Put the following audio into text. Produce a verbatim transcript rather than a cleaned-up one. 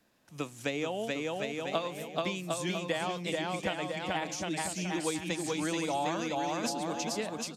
The veil, the veil, veil of, of being of, zoomed of, out, and you can kind of actually see the way things really are. This is what you get.